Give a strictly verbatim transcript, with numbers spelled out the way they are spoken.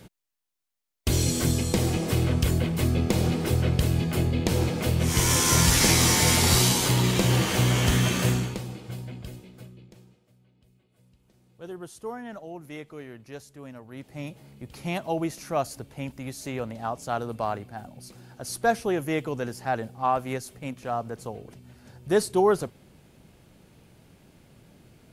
Whether restoring an old vehicle or you're just doing a repaint, you can't always trust the paint that you see on the outside of the body panels, especially a vehicle that has had an obvious paint job that's old. This door is a